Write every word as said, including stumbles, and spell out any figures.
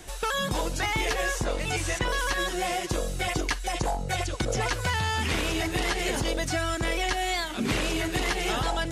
못 참겠어 이제 무슨 해줘 빼줘 빼줘 빼줘 정말 미안해 집에 전화해 미안해